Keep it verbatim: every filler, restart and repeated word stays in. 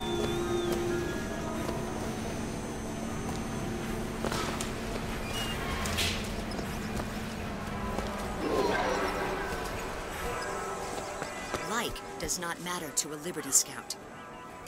Like does not matter to a Liberty Scout.